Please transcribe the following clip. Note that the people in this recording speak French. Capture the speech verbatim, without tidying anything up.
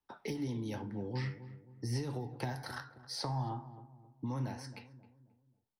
Elémir Bourges, zéro quatre, cent un Manosque